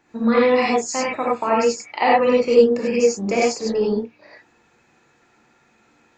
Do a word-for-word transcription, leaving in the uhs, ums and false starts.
Myra had sacrificed everything to his destiny.